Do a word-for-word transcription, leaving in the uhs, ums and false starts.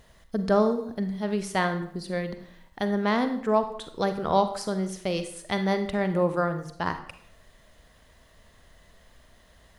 A dull and heavy sound was heard, and the man dropped like an ox on his face and then turned over on his back.